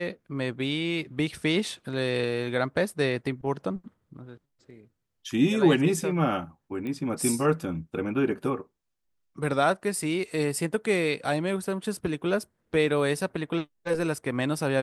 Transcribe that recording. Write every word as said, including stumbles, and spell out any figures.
me vi Big Fish, el, el gran pez de Tim Burton. No sé si ya Sí, la hayas visto. buenísima, buenísima. Tim S- Burton, tremendo director. ¿Verdad que sí? Eh, siento que a mí me gustan muchas películas, pero esa película es de las que menos había